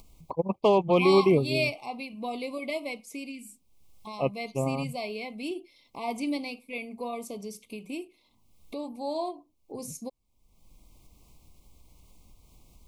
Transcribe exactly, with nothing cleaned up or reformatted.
वो तो बॉलीवुड ही हाँ होगी। ये अभी बॉलीवुड है, वेब सीरीज। हाँ वेब अच्छा। सीरीज आई है अभी। आज ही मैंने एक फ्रेंड को और सजेस्ट की थी। तो वो उस